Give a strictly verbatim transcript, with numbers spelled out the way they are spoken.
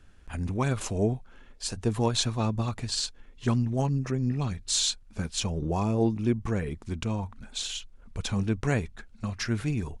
"And wherefore," said the voice of Arbaces, "yon wandering lights that so wildly break the darkness, but only break, not reveal,